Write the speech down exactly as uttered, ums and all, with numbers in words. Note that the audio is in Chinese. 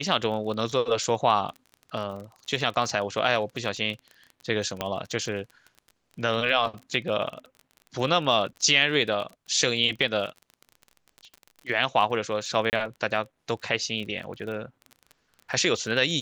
象中我能做的说话，呃，就像刚才我说，哎，我不小心这个什么了，就是能让这个不那么尖锐的声音变得圆滑，或者说稍微让大家都开心一点，我觉得还是有存在的意